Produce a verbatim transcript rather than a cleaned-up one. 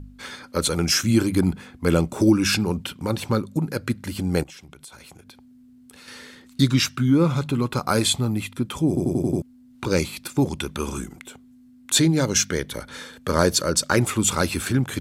als einen schwierigen, melancholischen und manchmal unerbittlichen Menschen bezeichnet. Ihr Gespür hatte Lotte Eisner nicht getrogen. Brecht wurde berühmt. Zehn Jahre später, bereits als einflussreiche Filmkritikerin,